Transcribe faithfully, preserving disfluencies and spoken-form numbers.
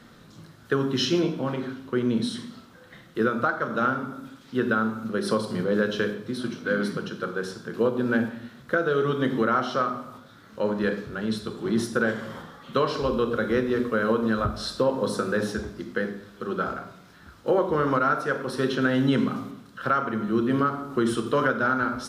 te u tišini onih koji nisu. Jedan takav dan je dan dvadeset osme veljače tisuću devetsto četrdesete. godine, kada je u rudniku Raša, ovdje na istoku Istre, došlo do tragedije koja je odnijela sto osamdeset pet rudara. Ova komemoracija posvećena je njima, hrabrim ljudima koji su toga dana